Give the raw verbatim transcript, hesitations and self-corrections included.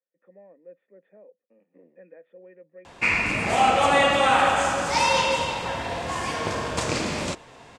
Come on, let's let's help. Mm-hmm. And that's a way to break.